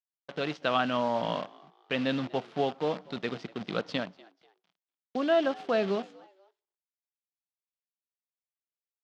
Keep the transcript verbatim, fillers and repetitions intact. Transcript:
stavano prendendo un po' fuoco tutte queste coltivazioni. Uno de los fuegos